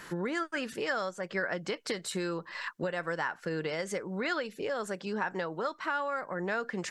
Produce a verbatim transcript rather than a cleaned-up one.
really feels like you're addicted to whatever that food is. It really feels like you have no willpower or no control